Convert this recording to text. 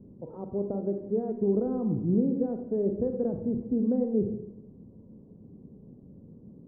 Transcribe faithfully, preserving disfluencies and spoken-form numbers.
Από τα δεξιά του Ραμ, Μίγας, σέντρα συστημένη